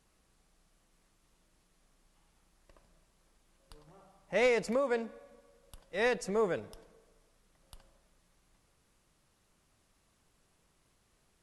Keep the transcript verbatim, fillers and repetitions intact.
Hey, it's moving. It's moving.